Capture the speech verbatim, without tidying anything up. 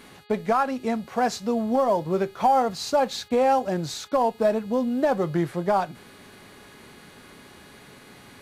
Bugatti impressed the world with a car of such scale and scope that it will never be forgotten.